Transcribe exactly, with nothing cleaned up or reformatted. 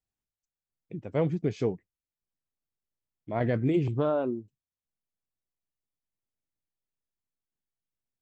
انت فاهم، مشيت من الشغل. ما عجبنيش بقى ال...